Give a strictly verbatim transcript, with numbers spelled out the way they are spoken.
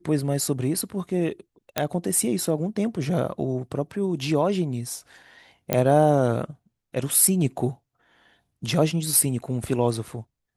pois mais sobre isso porque acontecia isso há algum tempo já. O próprio Diógenes era, era o cínico. Diógenes o Cínico, um filósofo.